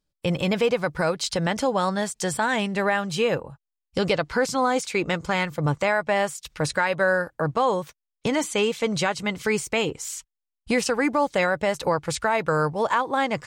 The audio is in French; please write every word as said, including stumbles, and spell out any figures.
an innovative approach to mental wellness designed around you. You'll get a personalized treatment plan from a therapist, prescriber, or both in a safe and judgment-free space. Your Cerebral therapist or prescriber will outline a